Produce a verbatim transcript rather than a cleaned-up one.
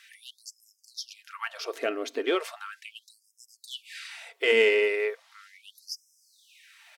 traballo social no exterior, fundamentalmente. Eh,